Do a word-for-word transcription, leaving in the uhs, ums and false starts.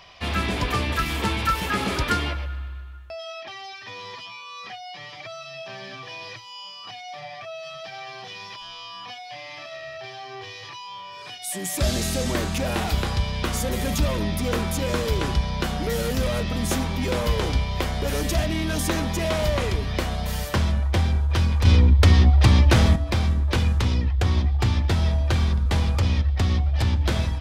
Susana está mueca, se le cayó un diente. Me dolió al principio, pero ya ni lo sentí.